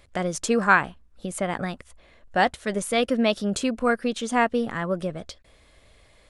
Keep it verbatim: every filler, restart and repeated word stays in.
"That is too high," he said at length, "but for the sake of making two poor creatures happy, I will give it."